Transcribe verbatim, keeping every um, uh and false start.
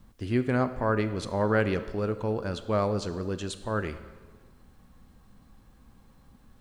The Huguenot Party was already a political as well as a religious party.